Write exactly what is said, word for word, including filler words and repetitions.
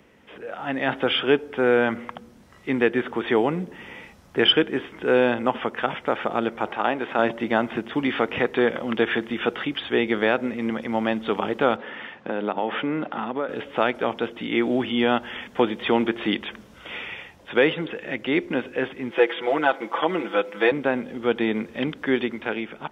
Ein erster Schritt äh, in der Diskussion. Der Schritt ist äh, noch verkraftbar für alle Parteien. Das heißt, die ganze Zulieferkette und der, die Vertriebswege werden in, im Moment so weiter äh, laufen. Aber es zeigt auch, dass die E U hier Position bezieht. Zu welchem Ergebnis es in sechs Monaten kommen wird, wenn dann über den endgültigen Tarif